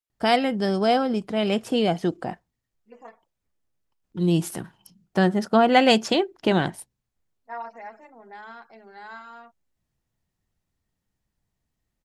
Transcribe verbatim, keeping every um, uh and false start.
Cales, dos huevos, litro de leche y azúcar. Listo. Entonces coges la leche, ¿qué más? La vacías en una, en una,